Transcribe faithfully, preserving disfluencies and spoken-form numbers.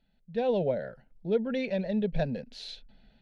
Delaware, Liberty and Independence.